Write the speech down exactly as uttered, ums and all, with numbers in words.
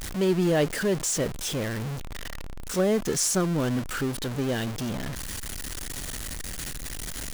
"Maybe I could," said Carrie, glad that someone approved of the idea.